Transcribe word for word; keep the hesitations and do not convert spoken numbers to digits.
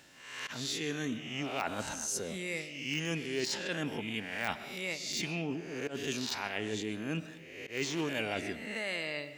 당시에는 이유가 안 나타났어요. 예. 이 년 뒤에 찾아낸 범인이 뭐야? 예. 지금 우리한테 좀 잘 알려져 있는 레지오넬라균. 네.